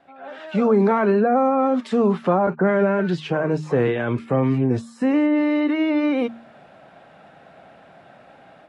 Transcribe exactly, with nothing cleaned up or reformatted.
You ain't gotta love too far, girl, I'm just trying to say I'm from the city.